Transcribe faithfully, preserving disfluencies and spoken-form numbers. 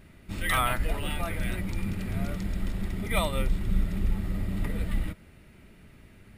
They got right. More lines like than that. Look at all those.